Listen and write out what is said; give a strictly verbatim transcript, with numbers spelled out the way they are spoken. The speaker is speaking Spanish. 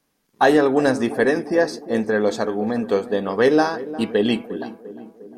Hay algunas diferencias entre los argumentos de novela y película.